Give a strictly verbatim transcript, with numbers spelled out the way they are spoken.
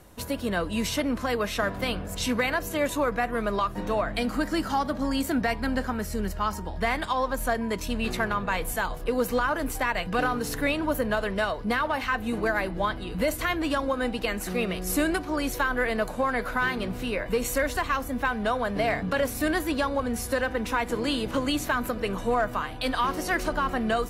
Sticky note, you shouldn't play with sharp things. She ran upstairs to her bedroom and locked the door, and quickly called the police and begged them to come as soon as possible. Then, all of a sudden, the T V turned on by itself. It was loud and static, but on the screen was another note. Now I have you where I want you. This time, the young woman began screaming. Soon, the police found her in a corner crying in fear. They searched the house and found no one there. But as soon as the young woman stood up and tried to leave, police found something horrifying. An officer took off a note